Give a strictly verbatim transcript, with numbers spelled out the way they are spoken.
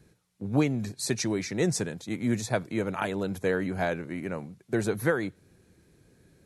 wind situation incident. You, you just have you have an island there. You had you know there's a very